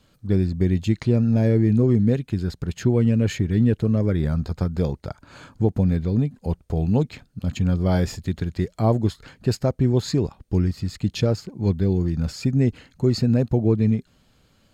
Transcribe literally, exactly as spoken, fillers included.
Glede Beriđiklja najavi novi merki za sprečuvanje na širenjето на варијантата Делта. Во понеделник, од полноќ, значи на дваесет и трети август, ќе стапи во сила полициски час во делови на Сиднеј кои се најпогодени